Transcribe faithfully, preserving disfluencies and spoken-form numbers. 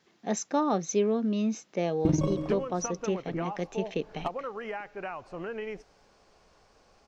A score of zero means there was equal positive and negative feedback. I want to react it out. So I'm going to need